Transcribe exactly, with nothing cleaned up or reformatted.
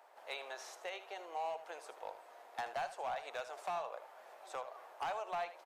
a mistaken moral principle, and that's why he doesn't follow it. So I would like